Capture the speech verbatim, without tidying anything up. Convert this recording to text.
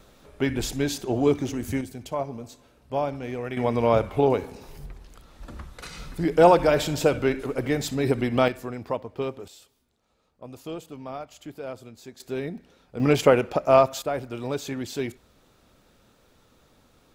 be dismissed or workers refused entitlements by me or anyone that I employ. The allegations have been, against me have been made for an improper purpose. On the first of March two thousand sixteen, Administrator Park stated that unless he received